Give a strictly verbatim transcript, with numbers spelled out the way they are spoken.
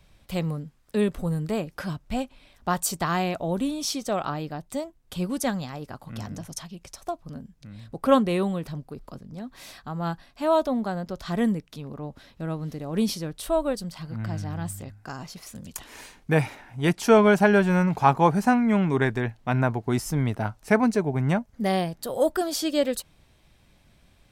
대문을 보는데 그 앞에 마치 나의 어린 시절 아이 같은 개구장이 아이가 거기 음. 앉아서 자기 이렇게 쳐다보는 음. 뭐 그런 내용을 담고 있거든요. 아마 해화동과는 또 다른 느낌으로 여러분들의 어린 시절 추억을 좀 자극하지 음. 않았을까 싶습니다. 네, 옛 추억을 살려주는 과거 회상용 노래들 만나보고 있습니다. 세 번째 곡은요? 네, 조금 시계를